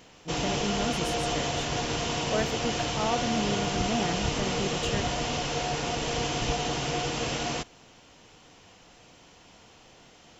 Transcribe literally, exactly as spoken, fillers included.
then it be Moses' church. Or if it be called in the name of a man, then it be the church.